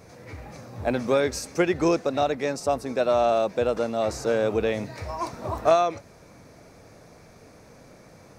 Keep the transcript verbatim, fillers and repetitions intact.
And it works pretty good, but not against something that are better than us uh, with aim. Um,